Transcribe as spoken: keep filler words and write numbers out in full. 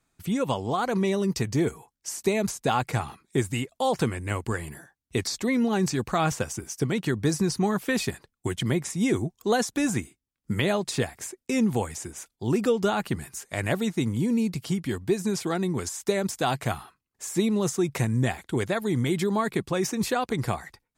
If you have a lot of mailing to do, Stamps dot com is the ultimate no-brainer. It streamlines your processes to make your business more efficient, which makes you less busy. Mail checks, invoices, legal documents, and everything you need to keep your business running with Stamps dot com. Seamlessly connect with every major marketplace and shopping cart.